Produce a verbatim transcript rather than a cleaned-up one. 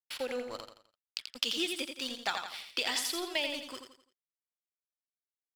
follower. Okay, here's the thing tau. There are so many good